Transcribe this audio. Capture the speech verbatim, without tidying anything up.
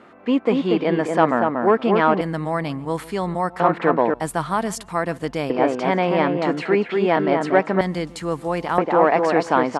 Beat the heat in the summer. Working out in the morning will feel more comfortable, as the hottest part of the day is ten A M to three P M It's recommended to avoid outdoor exercise